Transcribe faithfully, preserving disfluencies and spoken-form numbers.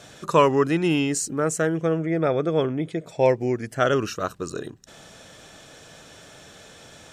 کاربردی نیست. من سعی می‌کنم روی مواد قانونی که کاربردی تره روش وقت بذاریم.